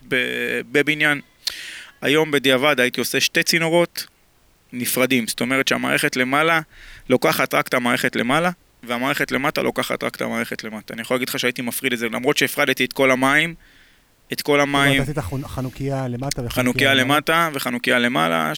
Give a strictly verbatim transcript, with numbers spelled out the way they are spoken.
בבניין. היום בדיעבד הייתי עושה שתי צינורות נפרדים, זאת אומרת שהמערכת למעלה לוקחת רק את המערכת למעלה, והמערכת למטה לוקחת רק את המערכת למטה. אני יכול להגיד לך שהייתי מפריד את זה, למרות שהפרדתי את כל המים, את כל המים... זאת אומרת, עשית חנוכיה למטה וחנוכיה למטה וחנוכיה למעלה,